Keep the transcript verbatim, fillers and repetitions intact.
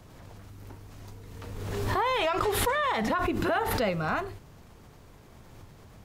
Hey, Uncle Fred! Happy birthday, man!